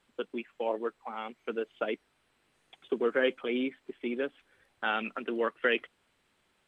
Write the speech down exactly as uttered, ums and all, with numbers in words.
that we forward plan for this site. So we're very pleased to see this um, and to work very